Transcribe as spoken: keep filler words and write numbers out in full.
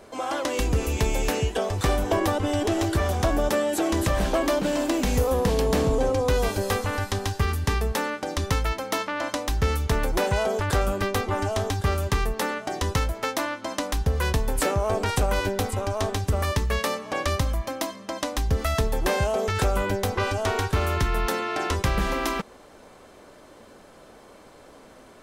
Marry me, don't come. Oh my baby, oh my baby, oh my baby, oh. Welcome, welcome. Tom, tom, tom, tom. Welcome, welcome.